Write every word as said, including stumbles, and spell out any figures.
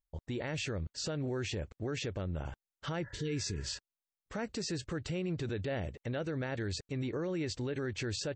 the ashram, sun worship, worship on the high places, practices pertaining to the dead, and other matters. In the earliest literature such